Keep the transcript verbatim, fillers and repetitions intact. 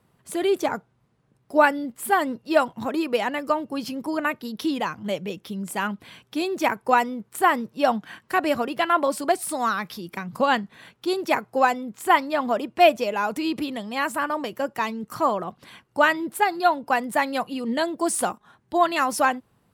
所以你食关赞用，互你袂安尼讲规身躯敢若机器人咧，袂轻松。紧食关赞用，较袂互你敢若无事要散去共款。紧食关赞用，互你爬一个楼梯，披两领衫拢袂阁艰苦咯。关赞用，关赞用有软骨素、玻尿酸。